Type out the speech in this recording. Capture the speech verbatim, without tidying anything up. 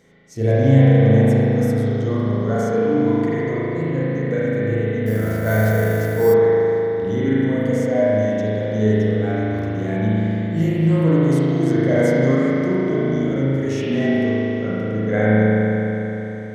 Se la mia permanenza in questo soggiorno durasse a lungo, credo ella debba ritenere libera la Francia di disporre i libri come incassarli e gettar via i giornali quotidiani. Le rinnovo le mie scuse, cara signora, e tutto il mio rincrescimento, tanto più grande